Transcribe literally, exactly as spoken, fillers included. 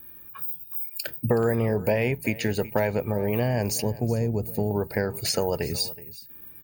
Burraneer Bay features a private marina and slipway with full repair facilities.